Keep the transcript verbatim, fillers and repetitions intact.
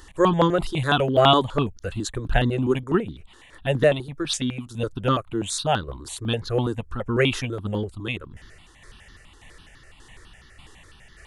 For a moment he had a wild hope that his companion would agree, and then he perceived that the doctor's silence meant only the preparation of an ultimatum.